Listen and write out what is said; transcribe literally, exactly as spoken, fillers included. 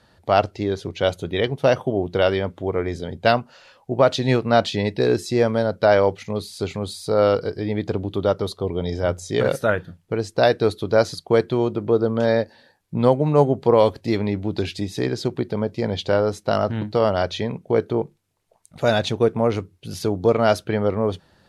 партии да се участва директно. Това е хубаво, трябва да има плурализъм и там. Обаче ние от начините да си имаме на тая общност всъщност един вид работодателска организация. Представител. Представителство, да, с което да бъдем много-много проактивни и бутащи се и да се опитаме тия неща да станат mm. по този начин, което това е начин, който може да се обърна. Аз, примерно,